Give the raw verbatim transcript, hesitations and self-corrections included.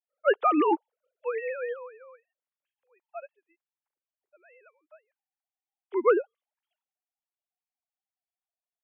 Oye, oye, oye, oye. Voy para ese sitio. Están ahí en la montaña. Pues vaya.